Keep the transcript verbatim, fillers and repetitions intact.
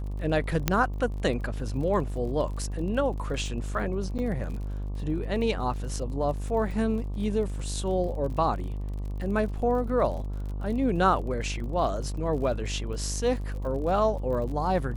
and I could not but think of his mournful looks, and no Christian friend was near him to do any office of love for him, either for soul or body. And my poor girl, I knew not where she was, nor whether she was sick or well, or alive or